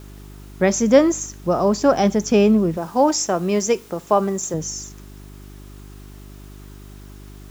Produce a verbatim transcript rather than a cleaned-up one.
Residents were also entertained with a host of music performances